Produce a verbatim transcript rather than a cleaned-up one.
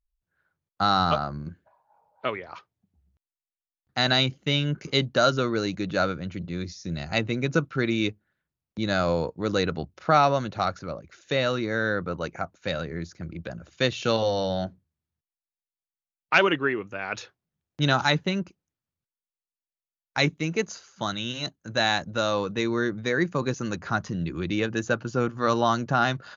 Um, oh. oh, yeah. And I think it does a really good job of introducing it. I think it's a pretty, you know, relatable problem. It talks about, like, failure, but, like, how failures can be beneficial. I would agree with that. You know, I think... I think it's funny that, though, they were very focused on the continuity of this episode for a long time,